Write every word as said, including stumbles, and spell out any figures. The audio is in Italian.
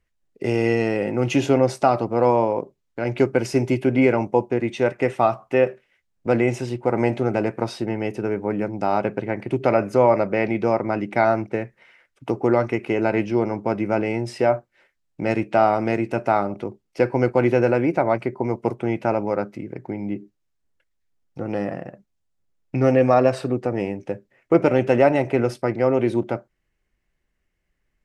E non ci sono stato, però anche io per sentito dire, un po' per ricerche fatte, Valencia è sicuramente una delle prossime mete dove voglio andare, perché anche tutta la zona, Benidorm, Alicante, tutto quello anche che è la regione un po' di Valencia, merita, merita tanto, sia come qualità della vita, ma anche come opportunità lavorative, quindi non è, non è male assolutamente. Poi per noi italiani anche lo spagnolo risulta